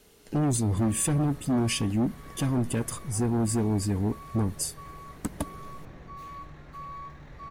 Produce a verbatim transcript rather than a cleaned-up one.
onze rue Fernand Pinault Chailloux, quarante-quatre, zéro zéro zéro, Nantes